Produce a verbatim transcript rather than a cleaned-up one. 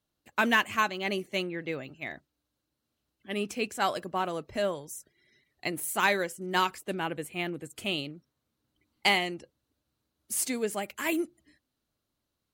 I'm not having anything you're doing here. And he takes out like a bottle of pills, and Cyrus knocks them out of his hand with his cane. And Stu is like, I,